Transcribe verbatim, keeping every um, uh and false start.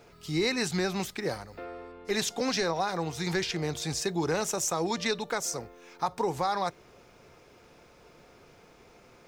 que eles mesmos criaram. Eles congelaram os investimentos em segurança, saúde e educação. Aprovaram a